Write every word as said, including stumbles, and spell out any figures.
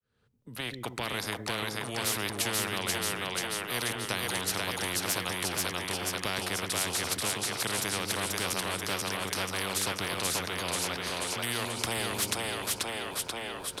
Viikko pari sitten Wall Street Journalin erittäin konservatiivisena tuusena tuusena pääkirjoituksesta kritisoi Trumpia sanoi, että hän ei ole sopia toiselle kaudelle. New York Post.